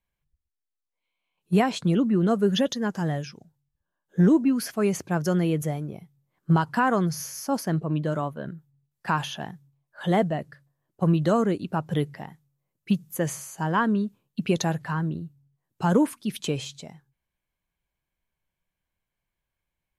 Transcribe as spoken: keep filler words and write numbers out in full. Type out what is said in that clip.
Jaś nie lubił nowych rzeczy na talerzu. Lubił swoje sprawdzone jedzenie. Makaron z sosem pomidorowym, kaszę, chlebek, pomidory i paprykę, pizzę z salami i pieczarkami, parówki w cieście.